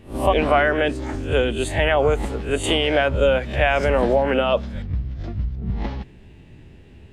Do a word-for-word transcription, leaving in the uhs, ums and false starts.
fun environment to just hang out with the team at the cabin or warming up.